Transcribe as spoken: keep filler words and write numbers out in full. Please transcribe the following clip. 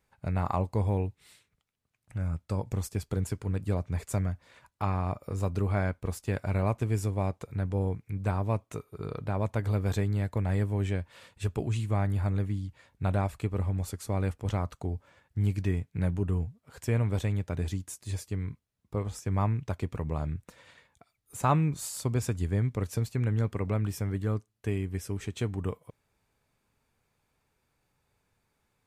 na alkohol. To prostě z principu dělat nechceme. A za druhé prostě relativizovat nebo dávat, dávat takhle veřejně jako najevo, že, že používání hanlivý nadávky pro homosexuály je v pořádku, nikdy nebudu. Chci jenom veřejně tady říct, že s tím prostě mám taky problém. Sám sobě se divím, proč jsem s tím neměl problém, když jsem viděl ty vysoušeče budo-